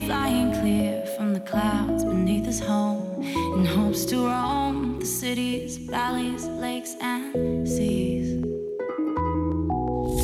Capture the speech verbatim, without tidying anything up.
Flying clear from the clouds beneath his home, in hopes to roam the cities, valleys, lakes, and seas.